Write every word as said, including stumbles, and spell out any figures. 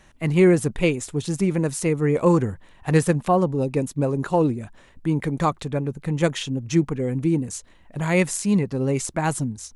And here is a paste which is even of savoury odour, and is infallible against melancholia, being concocted under the conjunction of Jupiter and Venus, and I have seen it allay spasms.